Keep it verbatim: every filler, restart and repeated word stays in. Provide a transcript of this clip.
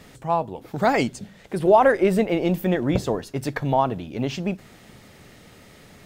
problem. Right, because water isn't an infinite resource, it's a commodity, and it should be